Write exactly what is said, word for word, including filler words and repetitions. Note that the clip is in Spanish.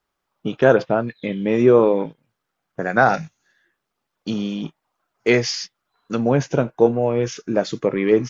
Y claro, estaban en medio de la nada. Y es, muestran cómo es la supervivencia